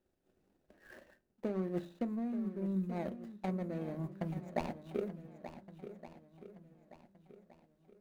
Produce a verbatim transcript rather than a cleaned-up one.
There was a shimmering green note emanating from the statue.